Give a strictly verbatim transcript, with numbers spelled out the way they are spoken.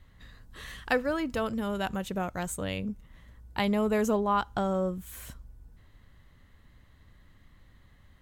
I really don't know that much about wrestling. I know there's a lot of